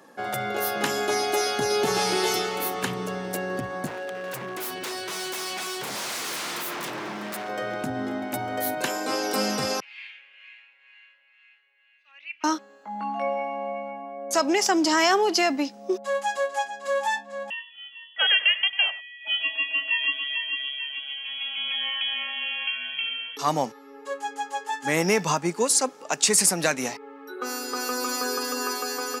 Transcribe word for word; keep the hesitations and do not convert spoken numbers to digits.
सबने समझाया मुझे अभी। हाँ मॉम, मैंने भाभी को सब अच्छे से समझा दिया है।